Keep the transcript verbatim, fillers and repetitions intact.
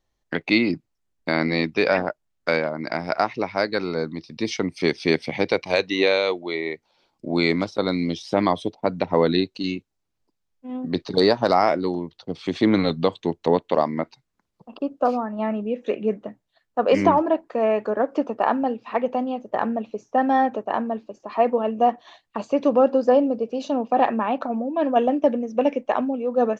اكيد. يعني دي أه... يعني أه... احلى حاجه المديتيشن في في في حتت هاديه و... ومثلا مش سامع صوت حد حواليكي، مم. بتريح العقل وبتخففيه من الضغط والتوتر عامه. أكيد طبعا، يعني بيفرق جدا. طب أنت مم. عمرك آه، جربت تتأمل في حاجة تانية، تتأمل في السماء، تتأمل في السحاب؟ وهل ده حسيته برضو زي المديتيشن وفرق معاك عموما، ولا أنت بالنسبة لك التأمل يوجا